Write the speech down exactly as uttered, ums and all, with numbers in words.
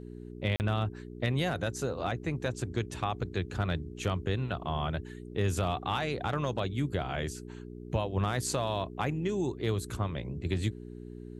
And uh, and yeah, that's a, I think that's a good topic to kind of jump in on. Is uh, I I don't know about you guys, but when I saw, I knew it was coming because you